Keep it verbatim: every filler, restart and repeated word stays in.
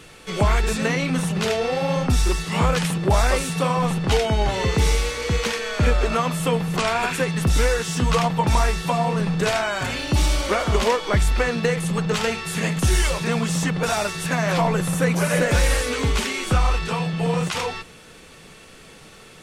Why the name is warm, the product's white, a star's born. Pippin', I'm so fly, I take this parachute off, I might fall and die. Wrap the work like spandex with the latex, then we ship it out of town, call it safe sex.